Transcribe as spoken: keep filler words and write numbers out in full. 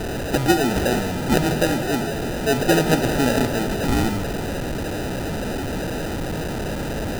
الدين الإسلامي مسألة مسألة السنة